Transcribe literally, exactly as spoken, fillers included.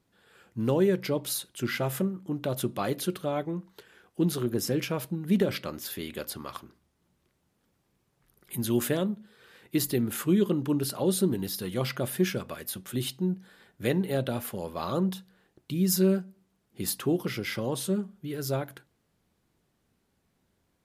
neue Jobs zu schaffen und dazu beizutragen, unsere Gesellschaften widerstandsfähiger zu machen. Insofern ist dem früheren Bundesaußenminister Joschka Fischer beizupflichten, wenn er davor warnt, diese historische Chance, wie er sagt,